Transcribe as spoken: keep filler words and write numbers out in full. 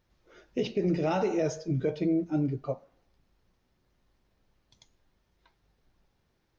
Ich bin gerade erst in Göttingen angekommen